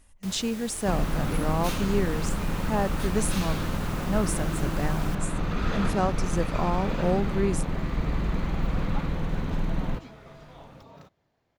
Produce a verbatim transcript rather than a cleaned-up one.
and she herself, after all the years, had for this moment no sense of balance, and felt as if all old reason